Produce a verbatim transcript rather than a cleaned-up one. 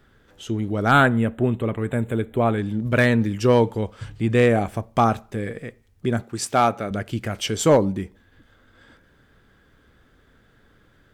sui guadagni, appunto la proprietà intellettuale, il brand, il gioco, l'idea fa parte, viene acquistata da chi caccia i soldi.